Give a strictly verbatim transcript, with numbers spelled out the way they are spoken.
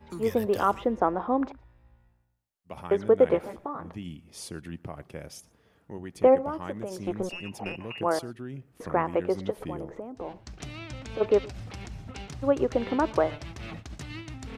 Using the options on the home tab is with a different font. The Surgery Podcast, where we take a behind-the-scenes, intimate look at surgery from leaders in the field. This graphic is just one example. So give what you can come up with.